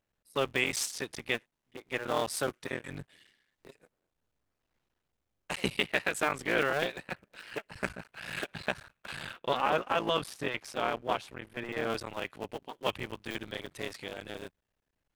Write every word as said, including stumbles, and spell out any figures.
slow bass to, to get, get get it all soaked in. Yeah, sounds good, right? Well, I, I love steak, so I watched so many videos on like what, what what people do to make it taste good. I know that